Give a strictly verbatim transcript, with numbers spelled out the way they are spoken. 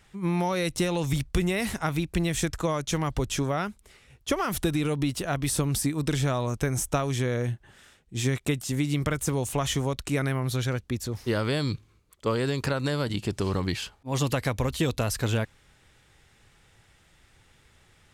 moje telo vypne a vypne všetko, čo ma počúva. Čo mám vtedy robiť, aby som si udržal ten stav, že, že keď vidím pred sebou fľašu vodky a nemám zožrať pizzu? Ja viem, to jedenkrát nevadí, keď to urobíš. Možno taká protiotázka, že ak